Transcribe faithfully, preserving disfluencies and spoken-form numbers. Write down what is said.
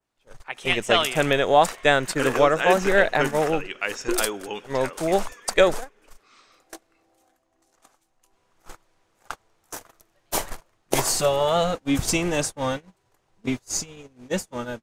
I can't I think it's tell like a ten minute walk down to the waterfall here at Emerald, I said I won't Emerald Pool. You. Let's go. We saw, we've seen this one. We've seen this one, I